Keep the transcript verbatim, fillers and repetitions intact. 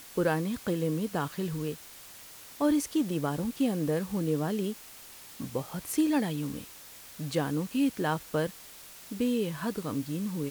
پرانے قلعے میں داخل ہوئے اور اس کی دیواروں کے اندر ہونے والی بہت سی لڑائیوں میں جانوں کے اتلاف پر بے حد غمگین ہوئے۔